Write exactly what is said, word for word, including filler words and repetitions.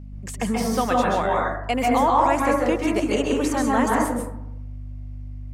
and so much more. And it's all priced at fifty to eighty percent less